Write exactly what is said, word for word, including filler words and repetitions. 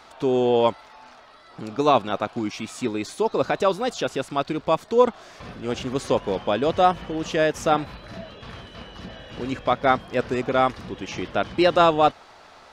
кто главная атакующая сила из Сокола. Хотя, вот, знаете, сейчас я смотрю повтор. Не очень высокого полета получается. У них пока эта игра. Тут еще и торпеда в